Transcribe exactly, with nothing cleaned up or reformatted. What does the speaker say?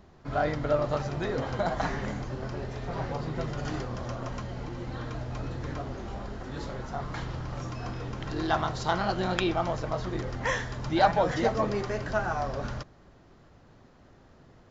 ¿Alguien en verdad no está encendido? La manzana la tengo aquí, vamos, se me ha subido. Día por día. Con mi pescado.